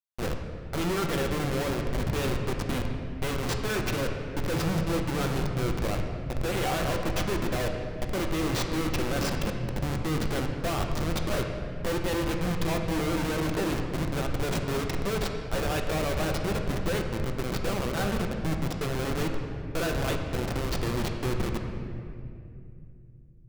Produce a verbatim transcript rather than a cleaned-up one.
I mean, you look at every morning and say it's being spiritual because he's working on his spiritual life. Okay, I, I'll contribute. I'll put a daily spiritual message in. He's doing some thoughts, and it's great. But again, if you talk to him earlier every day, he's not the spiritual person. I, I thought our last minute was great. He was going to sell him. I don't think he's still living, but I'd like to do a daily spiritual